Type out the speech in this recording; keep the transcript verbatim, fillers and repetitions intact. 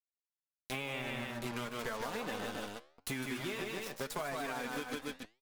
And in North Carolina, do the Yanks. That's why, you know,